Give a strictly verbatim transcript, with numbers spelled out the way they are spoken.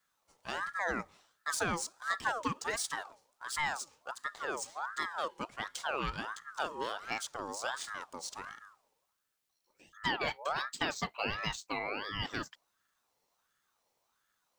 And it says, I can't get tested. It says, it's because you didn't know the criteria of the hospitalization industry. You don't participate in this story.